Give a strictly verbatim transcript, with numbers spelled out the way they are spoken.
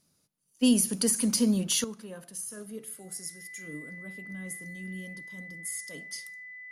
These were discontinued shortly after Soviet forces withdrew and recognized the newly independent state.